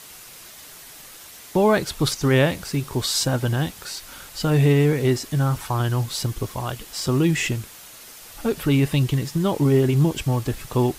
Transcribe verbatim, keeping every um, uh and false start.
four x plus three x equals seven x, so here it is in our final simplified solution. Hopefully you're thinking it's not really much more difficult